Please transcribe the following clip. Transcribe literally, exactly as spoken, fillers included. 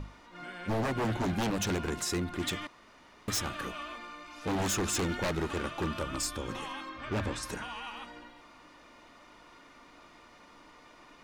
Un luogo in cui il vino celebra il semplice e sacro. O forse un quadro che racconta una storia, la vostra.